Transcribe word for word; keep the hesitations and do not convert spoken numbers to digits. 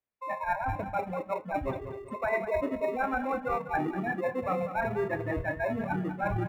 Sekarang tempat mojok bagus supaya dia itu tidak nyaman mojok, akhirnya dia itu bangun pagi dan dari kayu ambil baju